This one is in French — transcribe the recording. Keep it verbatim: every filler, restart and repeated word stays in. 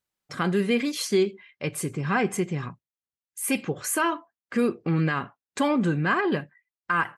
train de vérifier, et cetera, et cetera. C'est pour ça qu'on a tant de mal à